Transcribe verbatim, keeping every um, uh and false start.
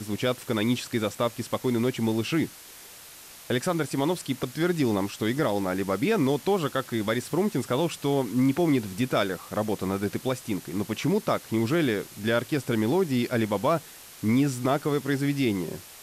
Звучат в канонической заставке «Спокойной ночи, малыши». Александр Симоновский подтвердил нам, что играл на Алибабе, но тоже, как и Борис Фрумтин, сказал, что не помнит в деталях работу над этой пластинкой. Но почему так? Неужели для оркестра мелодии Алибаба не знаковое произведение?